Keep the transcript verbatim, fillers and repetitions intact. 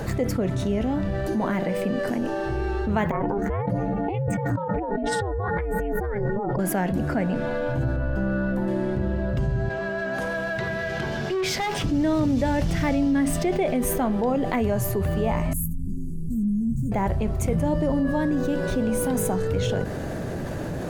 ترکیه را معرفی می‌کنیم و در آخر انتخاب را به شما عزیزان واگذار می‌کنیم. بیشک نامدارترین مسجد استانبول آیا صوفیه است. در ابتدا به عنوان یک کلیسا ساخته شد